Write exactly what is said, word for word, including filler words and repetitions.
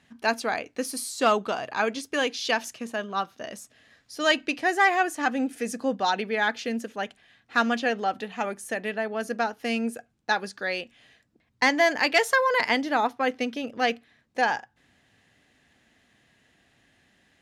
That's right. This is so good. I would just be like, chef's kiss, I love this. So, like, because I was having physical body reactions of, like, how much I loved it, how excited I was about things, that was great. And then I guess I want to end it off by thinking, like, the